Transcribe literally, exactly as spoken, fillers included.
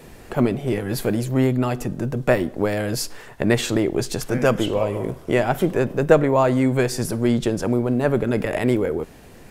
come in here is that he's reignited the debate, whereas initially it was just the W R U. Yeah, I think the, the W R U versus the regions, and we were never going to get anywhere with it.